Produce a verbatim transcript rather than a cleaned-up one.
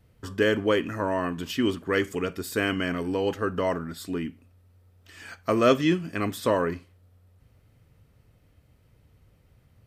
dead weight in her arms, and she was grateful that the Sandman had lulled her daughter to sleep. I love you, and I'm sorry.